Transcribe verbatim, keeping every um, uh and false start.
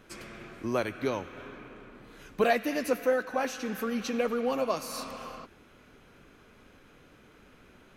let it go. But I think it's a fair question for each and every one of us.